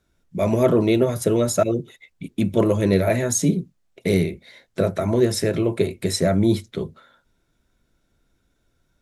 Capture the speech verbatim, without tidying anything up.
Vamos a reunirnos a hacer un asado y, y por lo general es así. eh, Tratamos de hacer lo que, que sea mixto.